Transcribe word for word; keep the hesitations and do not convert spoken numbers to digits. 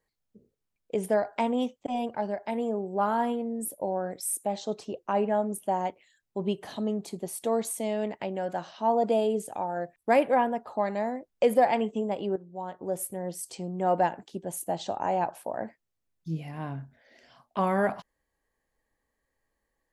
Is there anything, are there any lines or specialty items that will be coming to the store soon? I know the holidays are right around the corner. Is there anything that you would want listeners to know about and keep a special eye out for? Yeah. Our